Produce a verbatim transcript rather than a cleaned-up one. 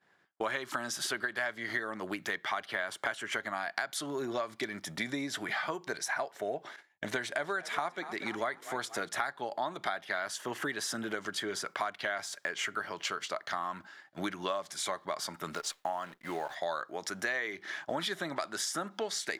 Well, hey, friends, it's so great to have you here on the Weekday Podcast. Pastor Chuck and I absolutely love getting to do these. We hope that it's helpful. If there's ever a topic that you'd like for us to tackle on the podcast, feel free to send it over to us at podcast at sugar hill church dot com, and we'd love to talk about something that's on your heart. Well, today, I want you to think about the simple statement